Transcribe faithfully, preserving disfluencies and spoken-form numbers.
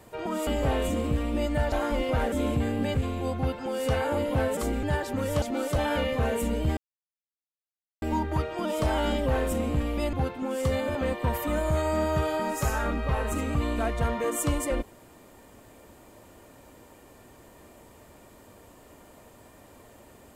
Ménage mwen, meni pou bout mwen. Ménage mwen, pou bout mwen. Men bout mwen, men konfians. Ka jambe si se